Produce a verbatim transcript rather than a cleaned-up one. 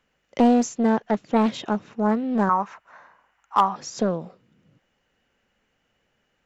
It was not a flash of one mouth or so.